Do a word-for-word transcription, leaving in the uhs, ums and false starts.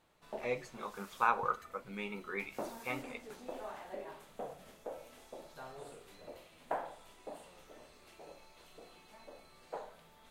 Eggs, milk, and flour are the main ingredients of pancakes.